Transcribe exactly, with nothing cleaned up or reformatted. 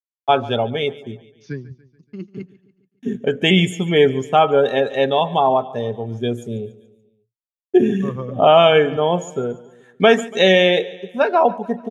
Ah, geralmente? Sim. Tem isso mesmo, sabe, é é normal até, vamos dizer assim. Aham. Ai, nossa. Mas, eh, legal, porque